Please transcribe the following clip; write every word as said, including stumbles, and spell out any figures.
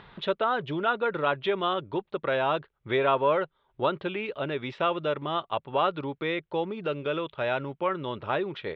છતાં જૂનાગઢ રાજ્યમાં ગુપ્તપ્રયાગ, વેરાવળ, વંથલી અને વિસાવદરમાં અપવાદરૂપે કોમી દંગલો થયાનું પણ નોંધાયું છે.